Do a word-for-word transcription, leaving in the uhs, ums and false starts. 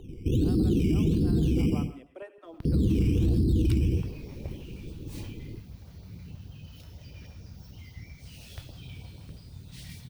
Návraty na okná a hlavne prednou čelkou.